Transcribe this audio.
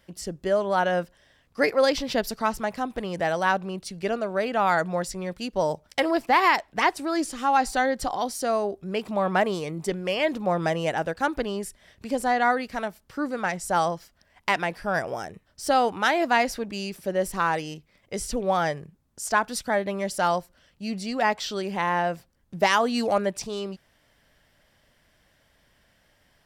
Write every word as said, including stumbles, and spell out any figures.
to build a lot of great relationships across my company that allowed me to get on the radar of more senior people. And with that, that's really how I started to also make more money and demand more money at other companies, because I had already kind of proven myself at my current one. So my advice would be for this hottie is to, one, stop discrediting yourself. You do actually have value on the team.